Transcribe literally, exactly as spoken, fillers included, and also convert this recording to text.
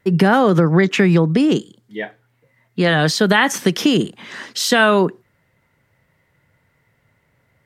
go, the richer you'll be. Yeah. You know, so that's the key. So